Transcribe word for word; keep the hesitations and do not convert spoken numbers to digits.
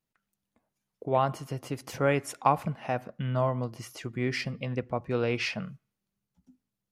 Quantitative traits often have normal distribution in the population.